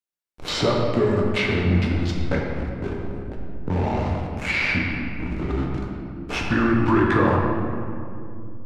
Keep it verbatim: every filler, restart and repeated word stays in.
Sector changes everything. Oh, shit. Spirit breaker.